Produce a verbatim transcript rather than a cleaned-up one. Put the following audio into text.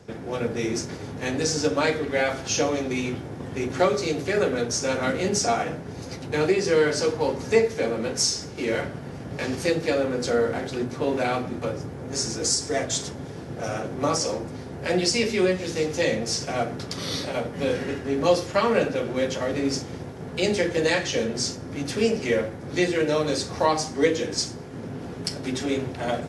One of these, and this is a micrograph showing the, the protein filaments that are inside. Now these are so-called thick filaments here, and thin filaments are actually pulled out because this is a stretched uh, muscle. And you see a few interesting things, uh, uh, the, the, the most prominent of which are these interconnections between here. These are known as cross bridges between uh,